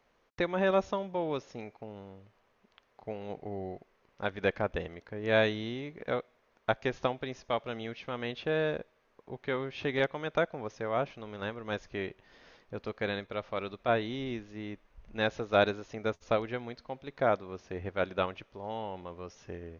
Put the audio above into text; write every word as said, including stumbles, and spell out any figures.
ter uma relação boa, assim, com, com o, a vida acadêmica. E aí, eu- a questão principal pra mim ultimamente é o que eu cheguei a comentar com você, eu acho, não me lembro, mas que eu tô querendo ir pra fora do país e nessas áreas assim da saúde é muito complicado você revalidar um diploma, você